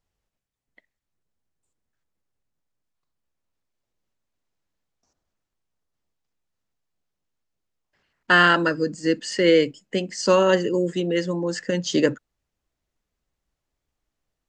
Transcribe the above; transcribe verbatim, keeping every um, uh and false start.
Ah, mas vou dizer para você que tem que só ouvir mesmo música antiga.